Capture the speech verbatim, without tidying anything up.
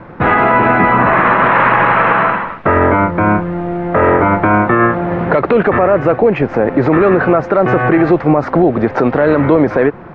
Как только парад закончится, изумленных иностранцев привезут в Москву, где в Центральном доме Совета